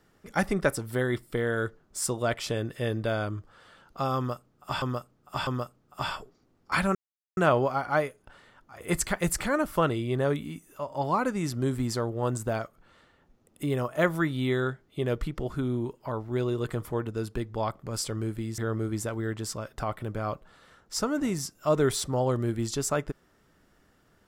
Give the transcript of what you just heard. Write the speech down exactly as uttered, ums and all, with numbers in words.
I think that's a very fair selection. And um, um, um, um, uh, I don't know. I, I it's it's kind of funny, you know. A lot of these movies are ones that, you know, every year, you know, people who are really looking forward to those big blockbuster movies, hero movies that we were just like talking about. Some of these other smaller movies, just like the